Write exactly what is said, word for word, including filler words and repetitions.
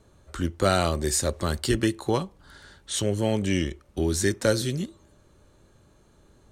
La plupart des sapins québécois sont vendus aux États-Unis.